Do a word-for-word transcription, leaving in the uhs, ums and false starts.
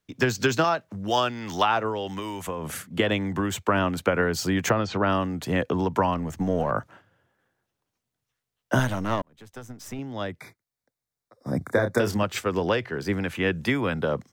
there's there's not one lateral move of getting Bruce Brown is better. So you're trying to surround LeBron with more. I don't know. It just doesn't seem like like that does much for the Lakers, even if you do end up